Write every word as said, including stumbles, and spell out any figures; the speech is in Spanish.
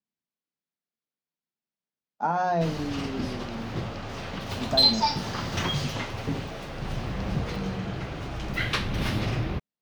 Ah, el, el timer.